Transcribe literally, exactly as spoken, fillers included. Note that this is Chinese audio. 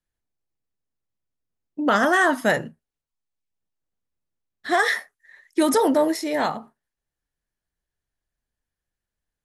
麻辣粉，哈，有这种东西哦？